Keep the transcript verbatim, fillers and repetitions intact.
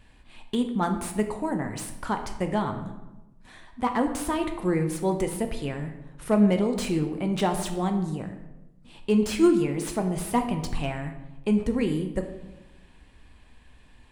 Eight months the corners, cut the gum. The outside grooves will disappear from middle two in just one year. In two years from the second pair, in three the